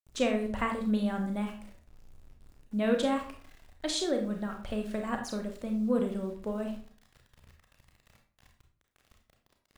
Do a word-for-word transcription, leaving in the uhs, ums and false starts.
Jerry patted me on the neck. No, Jack, a shilling would not pay for that sort of thing, would it, old boy?